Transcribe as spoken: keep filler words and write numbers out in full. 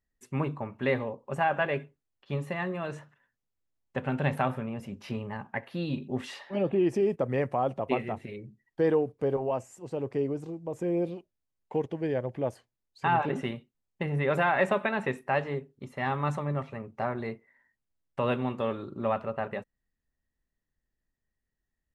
es muy complejo. O sea, dale, quince años de pronto en Estados Unidos y China. Aquí, uff, Bueno, sí, sí, también falta, sí, sí, falta. sí. Pero, pero vas, o sea, lo que digo es, va a ser corto, mediano plazo. ¿Sí me Ah, dale, entiendes? sí. Sí, sí, sí. O sea, eso apenas estalle y sea más o menos rentable, todo el mundo lo va a tratar de hacer.